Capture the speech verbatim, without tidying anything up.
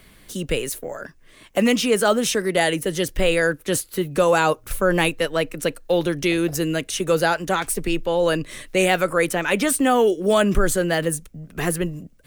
he pays for. And then she has other sugar daddies that just pay her just to go out for a night that, like, it's, like, older dudes and, like, she goes out and talks to people and they have a great time. I just know one person that has has been